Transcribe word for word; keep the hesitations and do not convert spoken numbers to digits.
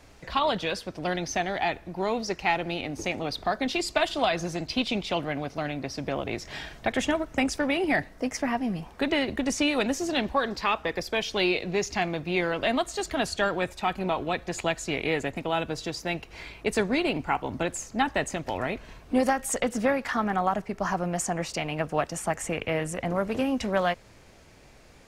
Psychologist with the Learning Center at Groves Academy in Saint Louis Park, and she specializes in teaching children with learning disabilities. Doctor Schnobrook, thanks for being here. Thanks for having me. Good to, good to see you, and this is an important topic, especially this time of year. And let's just kind of start with talking about what dyslexia is. I think a lot of us just think it's a reading problem, but it's not that simple, right? No, that's, it's very common. A lot of people have a misunderstanding of what dyslexia is, and we're beginning to realize